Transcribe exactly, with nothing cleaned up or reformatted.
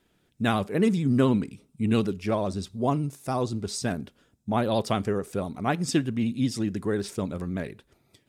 Now, if any of you know me, you know that Jaws is one thousand percent my all-time favorite film, and I consider it to be easily the greatest film ever made.